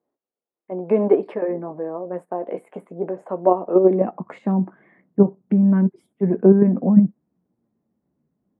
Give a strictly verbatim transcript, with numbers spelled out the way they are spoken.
Hani günde iki öğün oluyor vesaire eskisi gibi sabah, öğle, akşam yok bilmem bir sürü öğün on